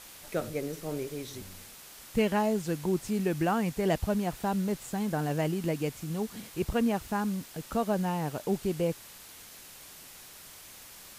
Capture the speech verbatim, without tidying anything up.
qu'organismes sont érigés. Thérèse Gauthier-Leblanc était la première femme médecin dans la vallée de la Gatineau et première femme coroner au Québec.